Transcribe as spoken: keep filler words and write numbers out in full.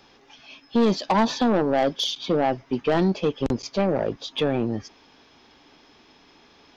He is also alleged to have begun taking steroids during this.